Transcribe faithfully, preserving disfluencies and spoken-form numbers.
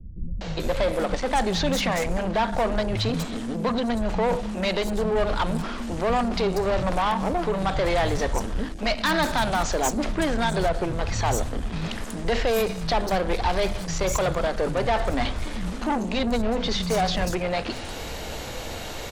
dafay bloqué c'est-à-dire solution yi ñun d'accord nañu ci bëgg nañu ko mais dañ dul woon am volonté gouvernement pour matérialiser ko mais en attendant cela bu président de la République Macky Sall defee càmbar bi avec ses collaborateurs ba jàpp ne pour génn ñu ci situation bi ñu nekk